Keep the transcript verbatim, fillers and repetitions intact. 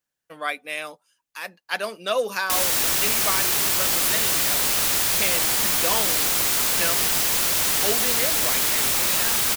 right now, I I don't know how anybody who's representing him can condone him holding ill right now.